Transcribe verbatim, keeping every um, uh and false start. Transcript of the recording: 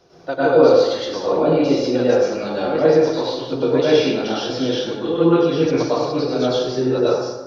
Такое существование и ассимиляция многообразия способствуют обогащению нашей смешанной культуры и жизнеспособности нашей цивилизации.